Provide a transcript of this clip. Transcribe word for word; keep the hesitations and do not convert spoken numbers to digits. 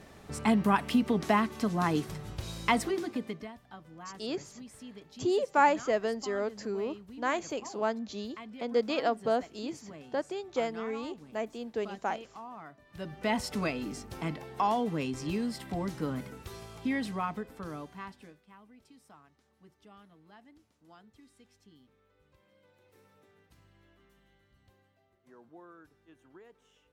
and brought people back to life. As we look at the death of Lazarus, we see that T five seven zero two nine six one G and the date of birth is thirteenth January nineteen twenty-five. But they are the best ways and always used for good. Here's Robert Furrow, pastor of Calvary Tucson, with John eleven, one through sixteen. Your word is rich